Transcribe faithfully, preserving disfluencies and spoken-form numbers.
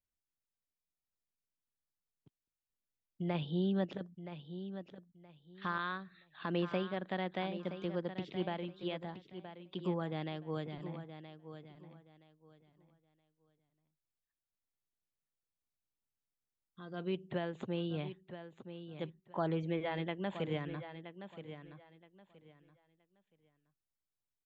नहीं मतलब। नहीं मतलब नहीं हाँ। मतलब नहीं हमेशा ही हाँ। करता रहता है, हमेशा जब ही देखो तो करता रहता पिछली है, बार भी जब देखो किया तो था पिछली बार भी कि किया गोवा था जाना है, गोवा कि जाना है। गोवा जाना है, गोवा जाना है, गोवा जाना है, गोवा जाना है, गोवा जाना है, गोवा जाना है। हाँ तो अभी ट्वेल्थ में हाँ ही तो है। अभी ट्वेल्थ में ही है। जब ट्वेल्थ कॉलेज में ही है। में जाने जब लगना फिर कॉलेज में जाना। जाने लगना फिर जाना। जाने लगना फिर जाना।